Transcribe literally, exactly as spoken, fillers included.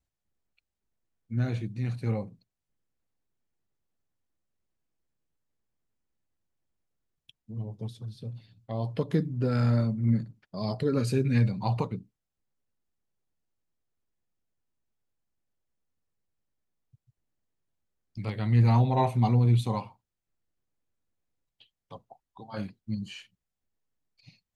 ماشي، اديني اختيارات. اعتقد آه، م- اعتقد لا، سيدنا ادم اعتقد. ده جميل، انا اول مره اعرف المعلومه دي بصراحه. طب كويس، ماشي.